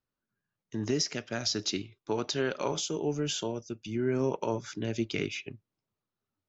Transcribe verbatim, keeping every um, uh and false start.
In this capacity, Porter also oversaw the Bureau of Navigation.